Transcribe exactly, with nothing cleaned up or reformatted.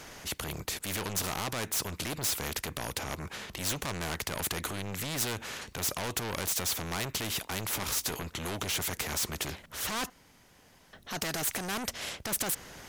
bringt, wie wir unsere Arbeits- und Lebenswelt gebaut haben, die Supermärkte auf der grünen Wiese, das Auto als das vermeintlich einfachste und logische Verkehrsmittel. Fahrt hat er das genannt, dass das